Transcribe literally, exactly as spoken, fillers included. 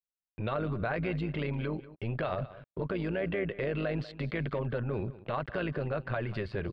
నాలుగు బ్యాగేజీ క్లెయిమ్లు ఇంకా ఒక యునైటెడ్ ఎయిర్లైన్స్ టికెట్ కౌంటర్ను తాత్కాలికంగా ఖాళీ చేశారు.